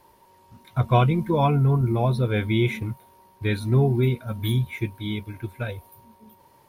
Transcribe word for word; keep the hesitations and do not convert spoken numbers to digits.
According to all known laws of aviation, there's no way a bee should be able to fly.